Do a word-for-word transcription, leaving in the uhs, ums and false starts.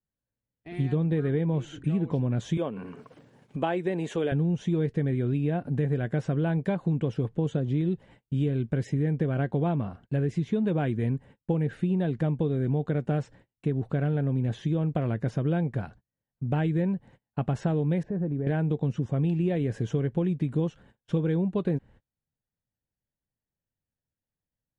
y dónde debemos ir como nación. Biden hizo el anuncio este mediodía desde la Casa Blanca junto a su esposa Jill y el presidente Barack Obama. La decisión de Biden pone fin al campo de demócratas que buscarán la nominación para la Casa Blanca. Biden ha pasado meses deliberando con su familia y asesores políticos sobre un potencial